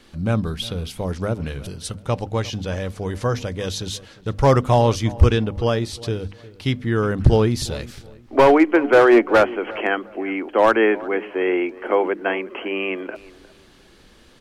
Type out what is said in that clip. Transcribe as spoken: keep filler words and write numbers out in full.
members uh, as far as revenue. So a couple of questions I have for you. First, I guess, is the protocols you've put into place to keep your employees safe. Well, we've been very aggressive, Kemp. We started with a COVID nineteen